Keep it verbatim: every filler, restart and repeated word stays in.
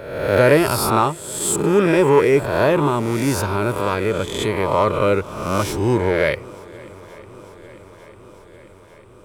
کریں اسنا اسکول میں وہ ایک غیر معمولی ذہانت والے بچے کے طور پر مشہور ہو گئے۔